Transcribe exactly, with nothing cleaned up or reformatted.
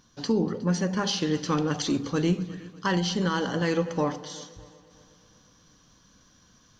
Tur ma setax jirritorna Tripoli għaliex ingħalaq l-ajruport.